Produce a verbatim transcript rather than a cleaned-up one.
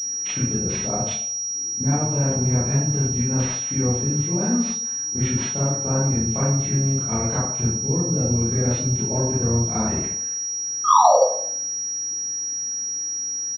should be the start. Now that we have entered that sphere of influence, we should start planning and fine-tuning our capture board that will get us into orbit around Arik.